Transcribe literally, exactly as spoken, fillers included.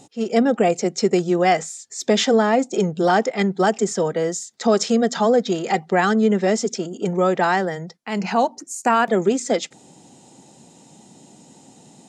He immigrated to the U S, specialized in blood and blood disorders, taught hematology at Brown University in Rhode Island, and helped start a research